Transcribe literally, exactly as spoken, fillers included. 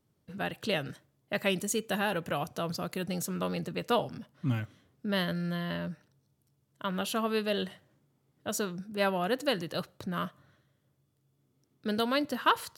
verkligen. Jag kan inte sitta här och prata om saker och ting som de inte vet om. Nej. Men eh, annars så har vi väl, alltså vi har varit väldigt öppna. Men de har inte haft